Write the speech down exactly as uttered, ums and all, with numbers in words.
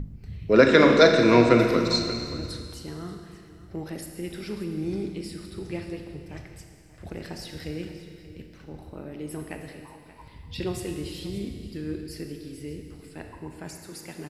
ولكن انا متاكد انهم فيلم كويس. Vont rester toujours unis et surtout garder le contact pour les rassurer et pour euh, les encadrer. J'ai lancé le défi de se déguiser pour qu'on fasse tous carnaval.